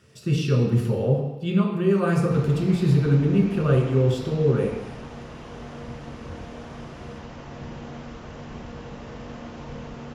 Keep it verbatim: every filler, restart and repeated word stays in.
this show before, do you not realise that the producers are going to manipulate your story?